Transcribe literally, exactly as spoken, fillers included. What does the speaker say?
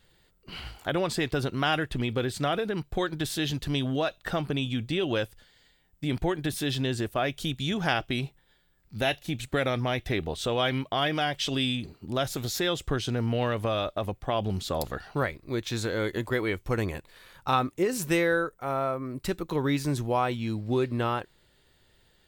I don't want to say it doesn't matter to me, but it's not an important decision to me what company you deal with. The important decision is if I keep you happy, that keeps bread on my table. So I'm I'm actually less of a salesperson and more of a of a problem solver. Right, which is a, a great way of putting it. Um, is there um, typical reasons why you would not